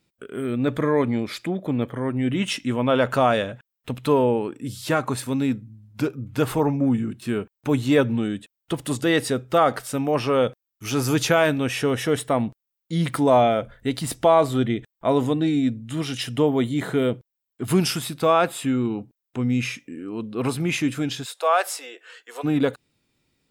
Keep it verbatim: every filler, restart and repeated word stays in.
неприродню штуку, неприродню річ, і вона лякає. Тобто, якось вони д- деформують, поєднують. Тобто, здається, так, це може вже звичайно, що щось там ікла, якісь пазурі, але вони дуже чудово їх в іншу ситуацію поміщ... розміщують в іншій ситуації, і вони лякають.